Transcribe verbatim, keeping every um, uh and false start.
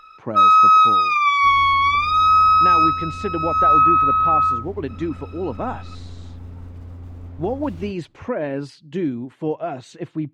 Prayers for Paul. Now we've considered what that will do for the pastors. What will it do for all of us? What would these prayers do for us if we